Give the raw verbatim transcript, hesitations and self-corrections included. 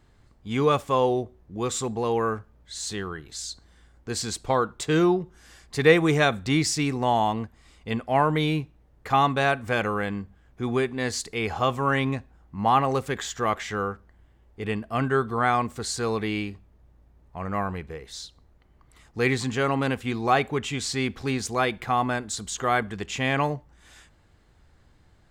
U F O Whistleblower Series. This is part two. Today we have D C Long, an Army combat veteran who witnessed a hovering monolithic structure in an underground facility on an Army base. Ladies and gentlemen, if you like what you see, please like, comment, subscribe to the channel.